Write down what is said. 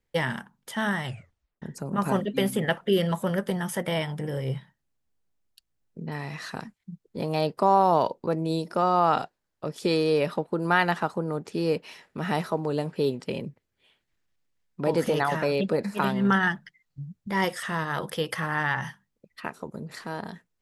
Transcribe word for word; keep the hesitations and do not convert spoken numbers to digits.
อ่ะใช่สองบางคนก็เป็นพันเองศิลปินบางคนก็เป็นนักแสดงไปเลยได้ค่ะยังไงก็วันนี้ก็โอเคขอบคุณมากนะคะคุณนุชที่มาให้ข้อมูลเรื่องเพลงเจนไว้เดี๋ยวโอเคค่ะเจนเอาไปไม่ไม่ได้เปิดฟังมากได้ค่ะโอเคค่ะค่ะขอบคุณค่ะ